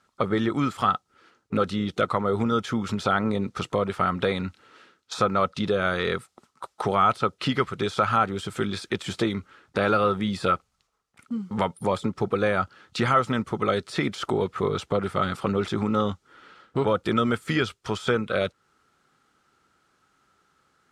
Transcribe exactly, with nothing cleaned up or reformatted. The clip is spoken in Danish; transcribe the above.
at vælge ud fra, når de, der kommer jo hundrede tusind sange ind på Spotify om dagen. Så når de der øh, kuratorer kigger på det, så har de jo selvfølgelig et system, der allerede viser, mm. hvor, hvor sådan populære. De har jo sådan en popularitetsscore på Spotify fra nul til hundrede, uh. hvor det er noget med firs procent af